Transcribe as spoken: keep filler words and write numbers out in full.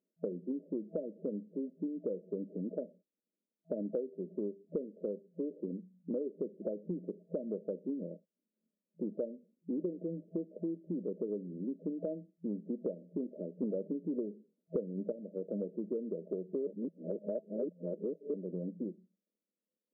北京市债券资金的使用情况，但都只是政策咨询，没有涉及到具体项目和金额。第三，移动公司出具的这个盈利清单以及短信、彩信聊天记录，证明张某和张某之间有过多年来来来来的联系。